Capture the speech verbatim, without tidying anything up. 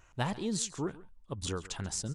That is true, observed Tennyson.